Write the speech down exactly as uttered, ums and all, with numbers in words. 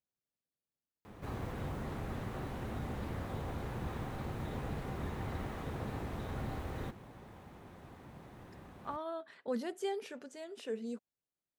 哦，我觉得坚持不坚持是一